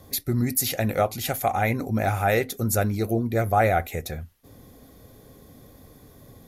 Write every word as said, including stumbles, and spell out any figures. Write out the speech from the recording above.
Es bemüht sich ein örtlicher Verein um Erhalt und Sanierung der Weiherkette.